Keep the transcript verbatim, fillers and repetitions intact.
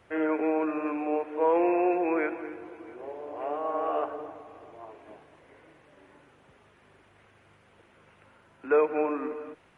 له